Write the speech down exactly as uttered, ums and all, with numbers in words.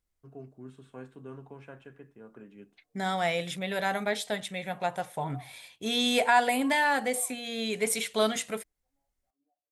um concurso só estudando com o ChatGPT, eu acredito. Não, é, eles melhoraram bastante mesmo a plataforma. E além da, desse, desses planos